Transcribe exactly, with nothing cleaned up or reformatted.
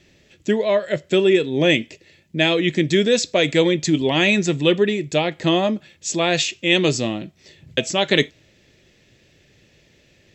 through our affiliate link. Now, you can do this by going to lionsofliberty.com slash Amazon. It's not going to